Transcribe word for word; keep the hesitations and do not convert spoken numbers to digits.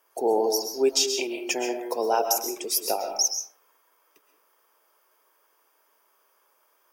cores which in turn collapse into stars.